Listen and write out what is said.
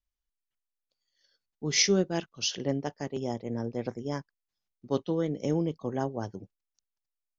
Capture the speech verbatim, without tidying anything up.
Uxue Barkos lehendakariaren alderdiak botoen ehuneko laua du.